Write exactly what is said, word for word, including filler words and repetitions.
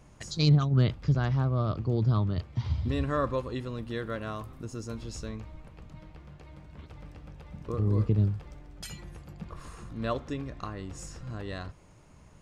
chain helmet because I have a gold helmet. Me and her are both evenly geared right now. This is interesting. Ooh, look at him. Melting ice. Uh, yeah.